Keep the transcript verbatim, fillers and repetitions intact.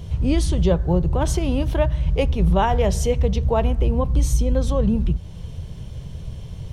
Isso, de acordo com a CEINFRA, equivale a cerca de quarenta e uma piscinas olímpicas.